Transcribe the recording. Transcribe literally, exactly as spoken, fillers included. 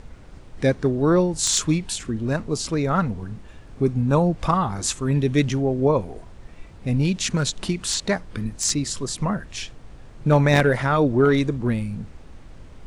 that the world sweeps relentlessly onward with no pause for individual woe, and each must keep step in its ceaseless march, no matter how weary the brain,